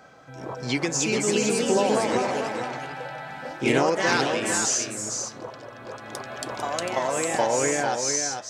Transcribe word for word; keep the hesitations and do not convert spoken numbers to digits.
You can see the leaves blowing. You know what that means. Oh yes. Oh yes.